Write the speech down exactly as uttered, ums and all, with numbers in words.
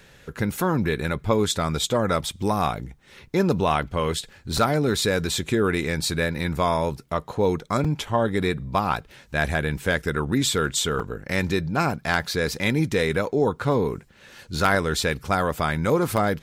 confirmed it in a post on the startup's blog. In the blog post, Zeiler said the security incident involved a, quote, untargeted bot that had infected a research server and did not access any data or code. Zeiler said Clarify notified